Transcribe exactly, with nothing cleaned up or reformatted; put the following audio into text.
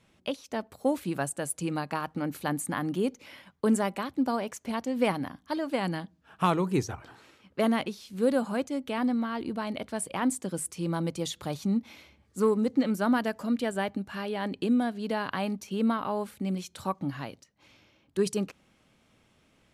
Echter Profi, was das Thema Garten und Pflanzen angeht. Unser Gartenbauexperte Werner. Hallo Werner. Hallo Gesa. Werner, ich würde heute gerne mal über ein etwas ernsteres Thema mit dir sprechen. So mitten im Sommer, da kommt ja seit ein paar Jahren immer wieder ein Thema auf, nämlich Trockenheit. Durch den